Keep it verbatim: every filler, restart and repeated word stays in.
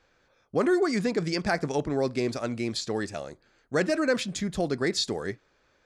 Wondering what you think of the impact of open world games on game storytelling. Red Dead Redemption two told a great story.